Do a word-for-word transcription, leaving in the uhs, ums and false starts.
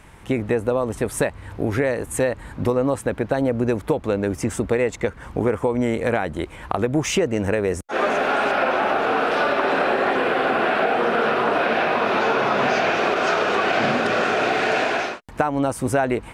де здавалося все, вже це доленосне питання буде втоплене в цих суперечках у Верховній Раді. Але був ще один гравець. Там у нас у залі